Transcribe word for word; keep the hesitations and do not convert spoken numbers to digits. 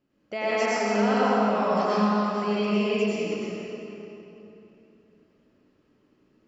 There's a lot more complicated.